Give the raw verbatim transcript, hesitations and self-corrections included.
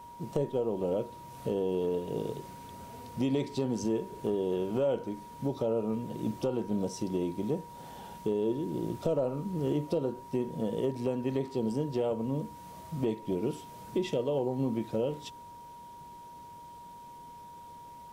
tekrar olarak e, dilekçemizi e, verdik. Bu kararın iptal edilmesiyle ilgili. E, kararın iptal etti, edilen dilekçemizin cevabını bekliyoruz. İnşallah olumlu bir karar çıkar.